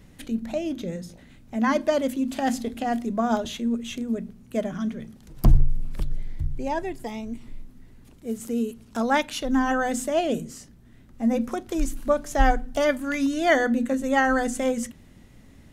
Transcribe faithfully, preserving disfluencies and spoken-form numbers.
fifty pages, and I bet if you tested Kathy Ball, she, w she would get one hundred. The other thing is the election R S As. And they put these books out every year because the R S As